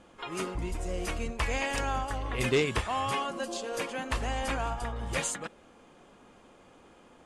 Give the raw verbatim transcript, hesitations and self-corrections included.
We'll be taking care of. Indeed. All the children thereof. Yes, but